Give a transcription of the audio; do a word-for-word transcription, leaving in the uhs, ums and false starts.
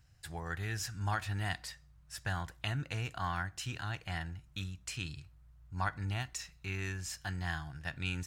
This word is martinet, spelled M A R T I N E T. Martinet is a noun. That means